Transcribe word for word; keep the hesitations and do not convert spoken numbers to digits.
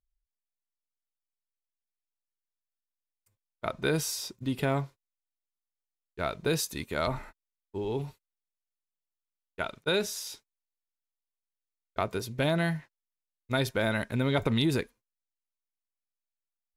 Got this decal. Got this decal. Cool. Got this. Got this banner. Nice banner. And then we got the music.